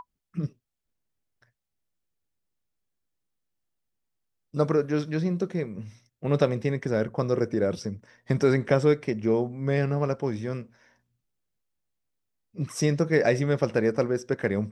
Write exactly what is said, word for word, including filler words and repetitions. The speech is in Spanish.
No, pero yo, yo siento que uno también tiene que saber cuándo retirarse. Entonces, en caso de que yo me dé una mala posición, siento que ahí sí me faltaría, tal vez pecaría un